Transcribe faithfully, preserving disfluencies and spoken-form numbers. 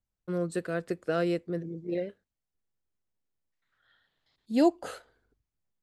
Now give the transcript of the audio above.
Ne olacak artık daha yetmedi mi diye. Yok.